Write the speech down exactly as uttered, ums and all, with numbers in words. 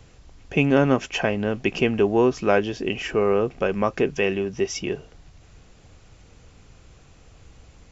Ping An of China became the world's largest insurer by market value this year